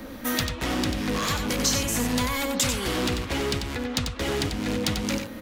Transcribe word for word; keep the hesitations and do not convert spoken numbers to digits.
I've been chasing that dream.